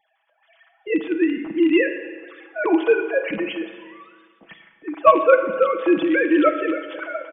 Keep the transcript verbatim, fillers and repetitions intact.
into the immediate and also the petri dishes. In some circumstances, you may be lucky enough to have